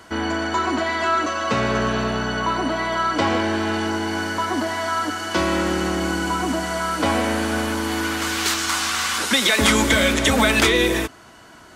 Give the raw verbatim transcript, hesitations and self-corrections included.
Me and you, girl, you and me.